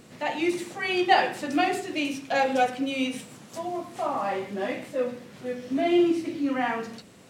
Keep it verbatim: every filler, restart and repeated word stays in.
that used three notes. So most of these um, guys can use four or five notes. So we're mainly sticking around